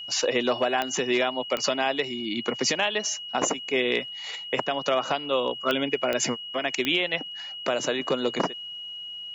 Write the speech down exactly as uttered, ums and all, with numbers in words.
eh, los balances, digamos, personales y, y profesionales. Así que estamos trabajando probablemente para la semana que viene para salir con lo que se